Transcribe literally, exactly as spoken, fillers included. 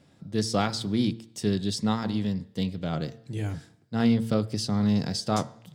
this last week to just not even think about it. Yeah. Not even focus on it. I stopped